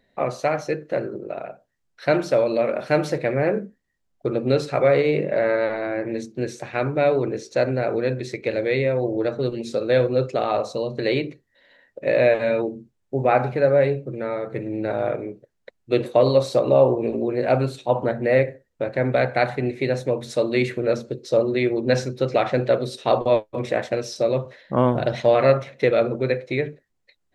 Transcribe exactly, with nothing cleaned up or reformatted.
اه الساعة ستة ل خمسة ولا خمسة كمان. كنا بنصحى بقى إيه، آه نس- نستحمى ونستنى ونلبس الجلابية وناخد المصلية ونطلع على صلاة العيد. آه وبعد كده بقى إيه كنا بن آه، بنخلص صلاة ون- ونقابل صحابنا هناك. فكان بقى أنت عارف إن في ناس ما بتصليش وناس بتصلي، والناس اللي بتطلع عشان تقابل صحابها مش عشان الصلاة. اه. الحوارات دي بتبقى موجودة كتير.